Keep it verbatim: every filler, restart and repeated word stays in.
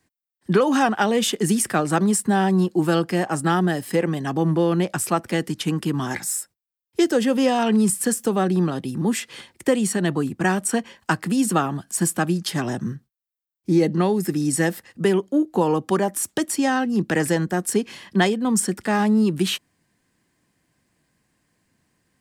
Dlouhán Aleš získal zaměstnání u velké a známé firmy na bonbóny a sladké tyčinky Mars. Je to žoviální, zcestovalý mladý muž, který se nebojí práce a k výzvám se staví čelem. Jednou z výzev byl úkol podat speciální prezentaci na jednom setkání vyšší